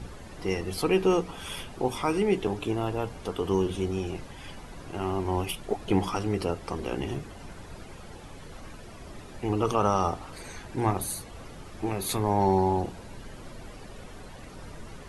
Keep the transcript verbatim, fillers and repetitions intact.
て、で、それと、初めて沖縄で会ったと同時に、あの、飛行機も初めてだったんだよね。もうだから、まあ、すまあその、